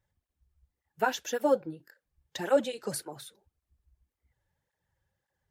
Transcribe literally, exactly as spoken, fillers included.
Wasz przewodnik, czarodziej kosmosu.